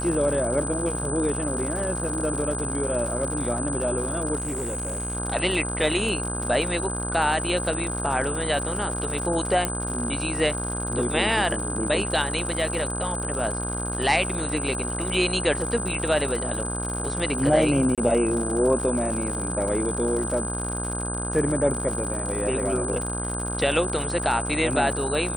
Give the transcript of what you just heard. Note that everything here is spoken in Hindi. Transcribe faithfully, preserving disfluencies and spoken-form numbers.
चीज़ और है, अगर तुमको सफोकेशन हो रही है ना, सर में दर्द हो रहा है, कुछ भी हो रहा है, अगर तुम गाने बजा लोगे ना वो ठीक हो जाता है। अरे लिटरली भाई मेरे को कार या कभी पहाड़ों में जाता हूँ ना तो मेरे को होता है ये चीज़ है, तो मैं यार भाई गाने ही बजा के रखता हूँ अपने पास, लाइट म्यूजिक। लेकिन तुम ये नहीं कर सकते बीट वाले बजा लो, उसमें दिक्कत है। नहीं नहीं भाई वो तो मैं नहीं सुनता भाई, वो तो उल्टा सिर में दर्द कर देते हैं भाई ऐसे गाने तो। चलो तुमसे काफी देर बात हो गई,